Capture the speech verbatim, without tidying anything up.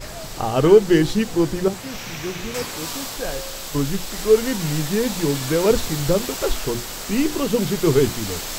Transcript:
আরো বেশি প্রতিভাকে সুযোগ দেওয়ার প্রচেষ্টায় প্রযুক্তি কর্মীর নিজে যোগ দেওয়ার সিদ্ধান্তটা সত্যিই প্রশংসিত হয়েছিল।